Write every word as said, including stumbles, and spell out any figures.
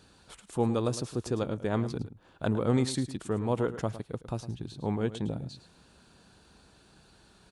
form the lesser flotilla of the Amazon and were only suited for a moderate traffic of passengers or merchandise.